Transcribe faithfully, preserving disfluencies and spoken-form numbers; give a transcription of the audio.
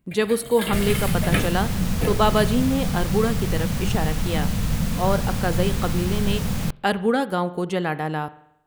جب اس کو حملے کا پتہ چلا تو بابا جین نے اربوڑہ کی طرف اشارہ کیا اور اکا زئی قبیلے نے اربوڑہ گاؤں کو جلا ڈالا۔